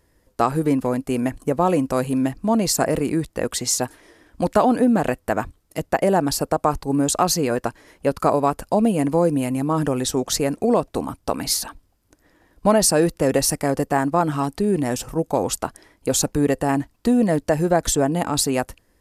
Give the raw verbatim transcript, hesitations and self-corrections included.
vaikuttaa hyvinvointiimme ja valintoihimme monissa eri yhteyksissä, mutta on ymmärrettävä, että elämässä tapahtuu myös asioita, jotka ovat omien voimien ja mahdollisuuksien ulottumattomissa. Monessa yhteydessä käytetään vanhaa tyyneysrukousta, jossa pyydetään tyyneyttä hyväksyä ne asiat,